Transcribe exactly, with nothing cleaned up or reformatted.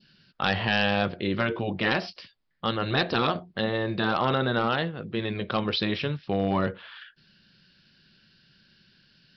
I have a very cool guest, Anand Mehta, and uh, Anand and I have been in the conversation for